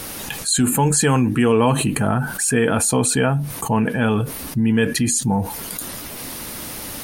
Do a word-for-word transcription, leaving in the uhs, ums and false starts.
Su función biológica se asocia con el mimetismo.